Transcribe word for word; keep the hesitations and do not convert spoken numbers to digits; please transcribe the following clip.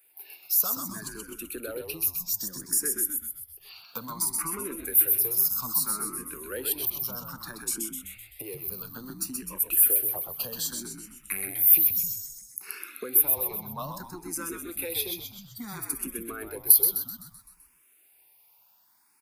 Some major particularities still exist. The most prominent differences concern the duration of exam protection, the availability of deferred publication, and fees. When filing a multiple design application, you have to keep in mind that the